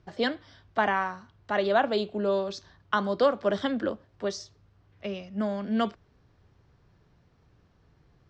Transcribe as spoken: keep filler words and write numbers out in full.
para, para llevar vehículos a motor, por ejemplo, pues eh, no, no